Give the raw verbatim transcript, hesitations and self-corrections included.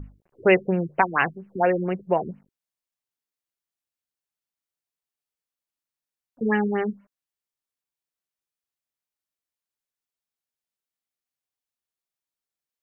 Foi assim, fácil, sabe, muito bom. Uhum.